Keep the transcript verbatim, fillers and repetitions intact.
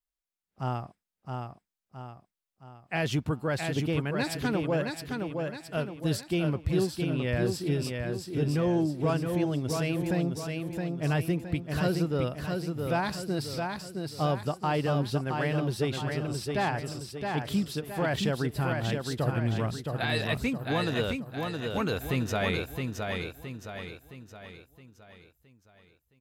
uh, uh, uh, Uh, as you progress through the game, and that's kind of what that's kind of what this game appeals to me as is the no run feeling the same thing, the same thing. And I think because of the because of the vastness vastness of the items and the randomization of the stats, it keeps it fresh every time I start a new run. I think one of the one of the one of the things I things I things I things I things I things I